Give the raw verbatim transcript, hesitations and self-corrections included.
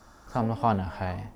ทำละครกับใคร